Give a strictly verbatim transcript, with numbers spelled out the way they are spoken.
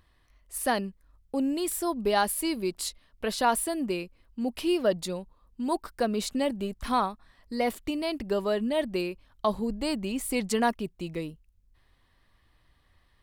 ਸੰਨ ਉੱਨੀ ਸੌ ਬਿਆਸੀ ਵਿੱਚ ਪ੍ਰਸ਼ਾਸਨ ਦੇ ਮੁਖੀ ਵਜੋਂ ਮੁੱਖ ਕਮਿਸ਼ਨਰ ਦੀ ਥਾਂ ਲੈਫਟੀਨੈਂਟ ਗਵਰਨਰ ਦੇ ਅਹੁਦੇ ਦੀ ਸਿਰਜਣਾ ਕੀਤੀ ਗਈ।